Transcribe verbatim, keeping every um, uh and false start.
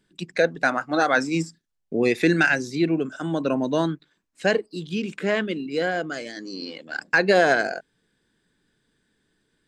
كيت كات بتاع محمود عبد العزيز، وفيلم على الزيرو لمحمد رمضان. فرق جيل كامل، يا ما يعني حاجه.